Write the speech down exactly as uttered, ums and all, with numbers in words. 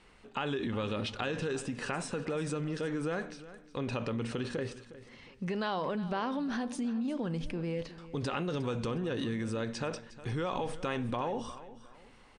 Alle überrascht. Alter ist die krass, hat, glaube ich, Samira gesagt und hat damit völlig recht. Genau, und warum hat sie Miro nicht gewählt? Unter anderem, weil Donja ihr gesagt hat, hör auf deinen Bauch